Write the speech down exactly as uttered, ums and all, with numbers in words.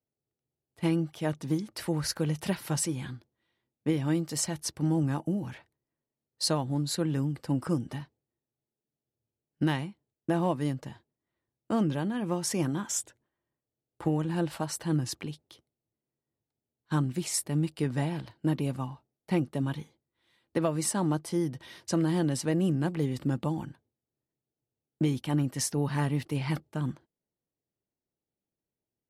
Tänk att vi två skulle träffas igen. Vi har inte setts på många år, sa hon så lugnt hon kunde. Nej, det har vi inte. Undrar när det var senast. Paul höll fast hennes blick. Han visste mycket väl när det var, tänkte Marie. Det var vid samma tid som när hennes väninna blivit med barn. Vi kan inte stå här ute i hettan.